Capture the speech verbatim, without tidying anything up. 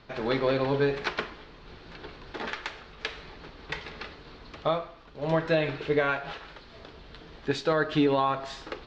Have to wiggle it a little bit. Oh, one more thing, forgot. The star key locks.